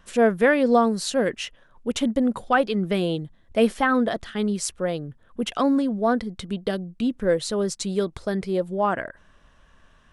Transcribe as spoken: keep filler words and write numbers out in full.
After a very long search, which had been quite in vain, they found a tiny spring, which only wanted to be dug deeper so as to yield plenty of water.